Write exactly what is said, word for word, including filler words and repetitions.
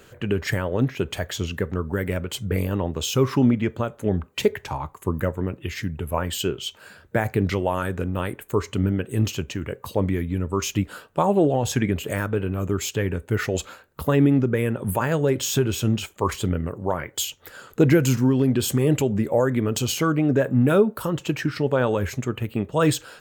to challenge the Texas Governor Greg Abbott's ban on the social media platform TikTok for government-issued devices. Back in July, the Knight First Amendment Institute at Columbia University filed a lawsuit against Abbott and other state officials, claiming the ban violates citizens' First Amendment rights. The judge's ruling dismantled the arguments, asserting that no constitutional violations were taking place